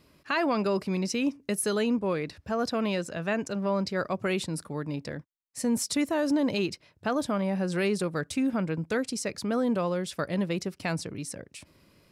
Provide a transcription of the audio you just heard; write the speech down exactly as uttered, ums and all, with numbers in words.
Hi One Goal community, it's Elaine Boyd, Pelotonia's Event and Volunteer Operations Coordinator. Since two thousand eight, Pelotonia has raised over two hundred thirty-six million dollars for innovative cancer research.